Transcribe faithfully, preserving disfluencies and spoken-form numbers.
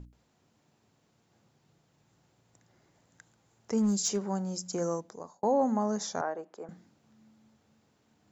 ты ничего не сделал плохого малышарики